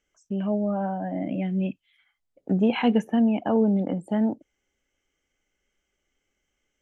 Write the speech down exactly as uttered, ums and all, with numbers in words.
اللي هو يعني دي حاجة سامية قوي ان الانسان.